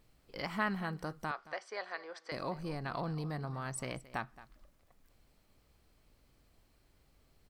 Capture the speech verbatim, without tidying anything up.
Hänhän, tota, tai siellähän just se ohjeena on nimenomaan se, että